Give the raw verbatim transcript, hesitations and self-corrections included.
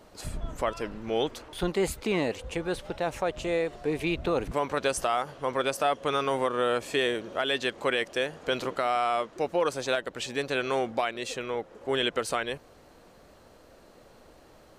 Foarte mult. Sunteți tineri, ce veți putea face pe viitor? Vom protesta, vom protesta până nu vor fi alegeri corecte, pentru ca poporul să-și aleagă președintele, nu banii și nu unele persoane.